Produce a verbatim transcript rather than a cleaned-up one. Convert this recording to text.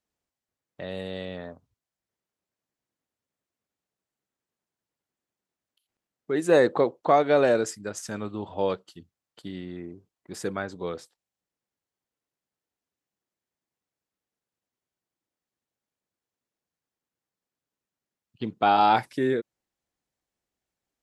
É, Pois é, qual, qual a galera assim da cena do rock que, que você mais gosta? Linkin Park,